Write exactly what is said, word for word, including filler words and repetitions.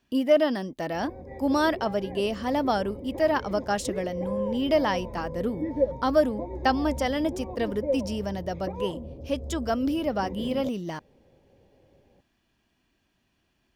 ಇದರ ನಂತರ, ಕುಮಾರ್ ಅವರಿಗೆ ಹಲವಾರು ಇತರ ಅವಕಾಶಗಳನ್ನು ನೀಡಲಾಯಿತಾದರೂ, ಅವರು ತಮ್ಮ ಚಲನಚಿತ್ರ ವೃತ್ತಿಜೀವನದ ಬಗ್ಗೆ ಹೆಚ್ಚು ಗಂಭೀರವಾಗಿ ಇರಲಿಲ್ಲ.